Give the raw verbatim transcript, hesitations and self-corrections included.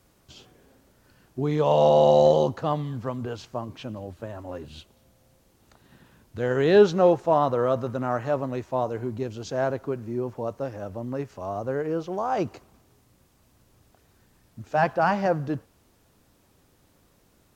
We all come from dysfunctional families. There is no Father other than our Heavenly Father who gives us adequate view of what the Heavenly Father is like. In fact, I have determined